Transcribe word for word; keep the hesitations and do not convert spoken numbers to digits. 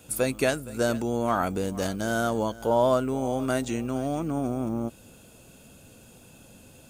فكذبوا عبدنا وقالوا مجنون